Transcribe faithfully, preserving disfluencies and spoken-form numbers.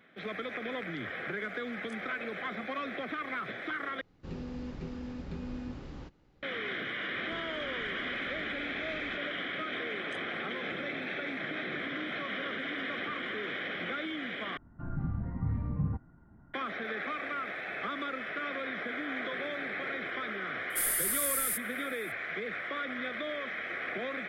La pelota Molovny, regatea un contrario, pasa por alto a Zarra, Zarra de... Señoras y señores, España dos por